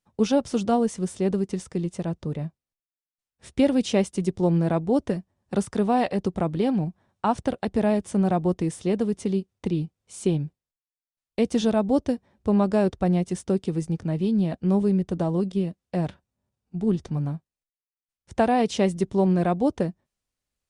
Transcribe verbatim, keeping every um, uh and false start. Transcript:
уже обсуждалось в исследовательской литературе. В первой части дипломной работы, раскрывая эту проблему, автор опирается на работы исследователей три семь. Эти же работы помогают понять истоки возникновения новой методологии Р. Бультмана. Вторая часть дипломной работы